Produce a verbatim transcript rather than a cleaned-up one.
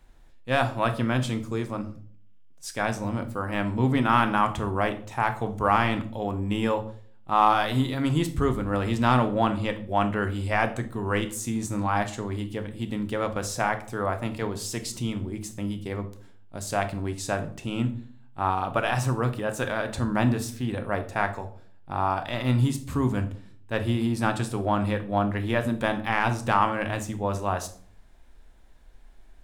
Yeah, like you mentioned, Cleveland, the sky's the limit for him. Moving on now to right tackle Brian O'Neill. Uh, he, I mean, he's proven, really. He's not a one-hit wonder. He had the great season last year where he give, he didn't give up a sack through, I think it was sixteen weeks. I think he gave up a sack in week seventeen. Uh, but as a rookie, that's a, a tremendous feat at right tackle. Uh, and, and he's proven that he, he's not just a one-hit wonder. He hasn't been as dominant as he was last